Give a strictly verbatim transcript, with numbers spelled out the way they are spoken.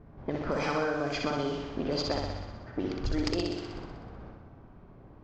And of course, however much money we just spent, we three eighty.